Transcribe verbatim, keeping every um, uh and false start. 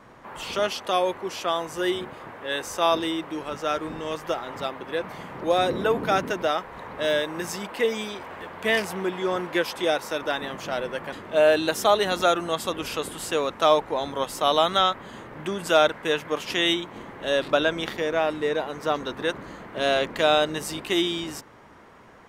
شەش تاوەکو شانزەی ساڵی دوو هەزار و نۆزدە ئەنجام بدرێت و لەو کاتەدا نزیکەی پێنج ملیۆن گەشتیار سەردانی ئەم شارە دەکەن. لە ساڵی هەزار و نۆسەد و شەست و سێەوە تاوەکو ئەمڕۆ ساڵانە دووجار پێشبڕچەی بەلەمی خێرا لێرە ئەنجام دەدرێت کە نزیکەی